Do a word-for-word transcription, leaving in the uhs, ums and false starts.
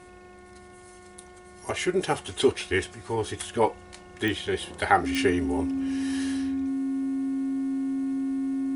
I shouldn't have to touch this because it's got this, this the Hamshire Sheen one.